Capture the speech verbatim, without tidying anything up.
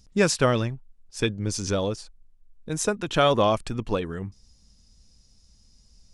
"Yes, darling," said Missus Ellis, and sent the child off to the playroom.